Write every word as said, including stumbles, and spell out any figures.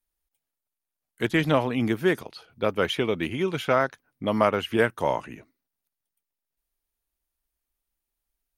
It is nochal yngewikkeld, dat wy sille de hiele saak noch mar ris wjerkôgje.